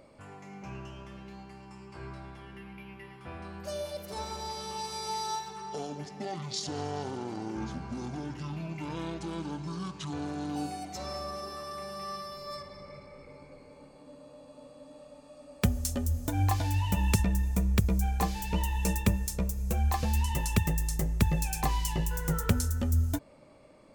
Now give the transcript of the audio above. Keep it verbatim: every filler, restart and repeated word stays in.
Always by your side, where are you now that I need you?